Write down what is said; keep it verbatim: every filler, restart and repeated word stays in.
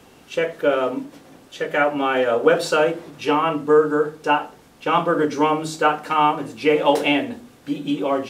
check um, check out my uh, website, john berger dot com. john berger drums dot com. It's J O N B E R G